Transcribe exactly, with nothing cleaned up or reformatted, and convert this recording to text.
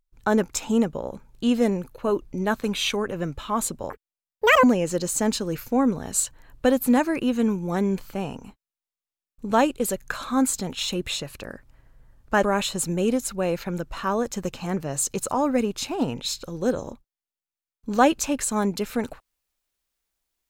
unobtainable, even, quote, nothing short of impossible. Not only is it essentially formless, but it's never even one thing. Light is a constant shapeshifter. By the brush has made its way from the palette to the canvas, it's already changed a little. Light takes on different